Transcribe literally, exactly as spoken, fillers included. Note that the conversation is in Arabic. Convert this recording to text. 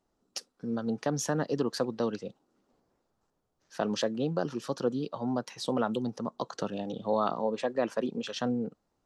ما من كام سنه قدروا يكسبوا الدوري تاني. فالمشجعين بقى اللي في الفتره دي هم تحسهم اللي عندهم انتماء اكتر، يعني هو هو بيشجع الفريق مش عشان